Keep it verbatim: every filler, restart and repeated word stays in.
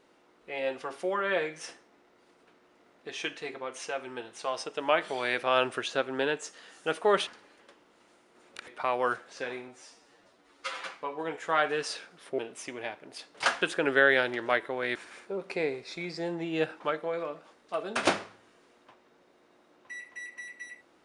And for four eggs, it should take about seven minutes. So I'll set the microwave on for seven minutes. And of course, power settings. But we're going to try this for minutes, see what happens. It's going to vary on your microwave. Okay, she's in the uh, microwave oven.